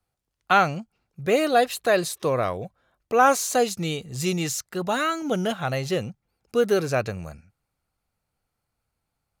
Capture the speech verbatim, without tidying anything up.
आं बे लाइफस्टाइल स्ट'रआव प्लास-साइजनि जिनिस गोबां मोन्नो हानायजों बोदोर जादोंमोन।